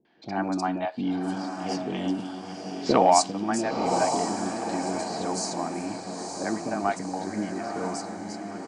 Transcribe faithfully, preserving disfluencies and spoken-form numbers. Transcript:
time with my nephews has been so awesome. My nephew, that kid is so funny. Every time I come over, he just goes